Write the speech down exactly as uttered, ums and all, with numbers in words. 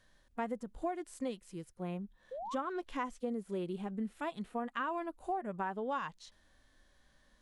"By the deported snakes," he exclaimed, "John McCaskey and his lady have been frightened for an hour and a quarter by the watch."